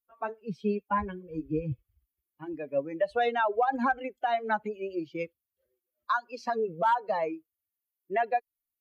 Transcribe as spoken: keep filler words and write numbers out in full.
pag-isipan ng maigi ang gagawin. That's why na one hundred time nating iniisip ang isang bagay na gagawin